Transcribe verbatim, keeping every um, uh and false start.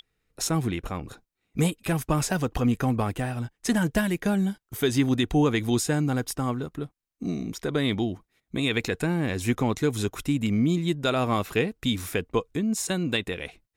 sans vous les prendre. Mais quand vous pensez à votre premier compte bancaire, tu sais, dans le temps à l'école, là, vous faisiez vos dépôts avec vos cents dans la petite enveloppe. Là. Hum, c'était bien beau. Mais avec le temps, ce vieux compte-là vous a coûté des milliers de dollars en frais, puis vous ne faites pas une scène d'intérêt.